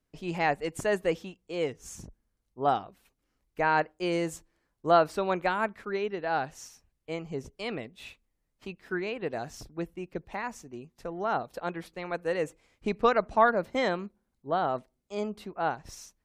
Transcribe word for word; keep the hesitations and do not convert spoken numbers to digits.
he has. It says that he is love. God is love. So when God created us in his image, he created us with the capacity to love, to understand what that is. He put a part of him, love, into us.